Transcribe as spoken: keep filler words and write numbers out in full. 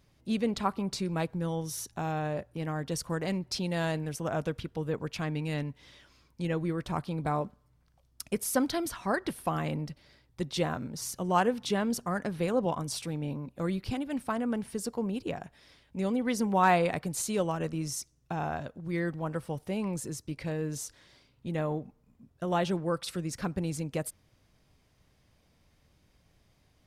even talking to Mike Mills uh, in our Discord and Tina, and there's other people that were chiming in, you know, we were talking about, it's sometimes hard to find the gems. A lot of gems aren't available on streaming, or you can't even find them in physical media. And the only reason why I can see a lot of these uh, weird, wonderful things is because, you know, Elijah works for these companies and gets